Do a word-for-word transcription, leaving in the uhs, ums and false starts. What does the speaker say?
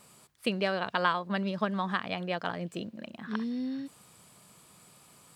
สิ่งเดียวกับเรามันมีคนมองหาอย่างเดียวกับเราจริงๆอะไรอย่างเงี้ยค่ะ